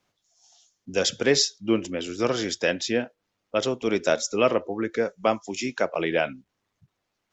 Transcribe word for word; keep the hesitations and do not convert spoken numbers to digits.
Després d'uns mesos de resistència, les autoritats de la república van fugir cap a l'Iran.